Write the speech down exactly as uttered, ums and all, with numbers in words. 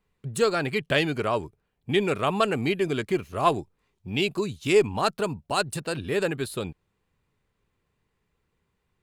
ఉద్యోగానికి టైంకి రావు, నిన్ను రమ్మన్న మీటింగులకి రావు, నీకు ఏ మాత్రం బాధ్యత లేదనిపిస్తోంది.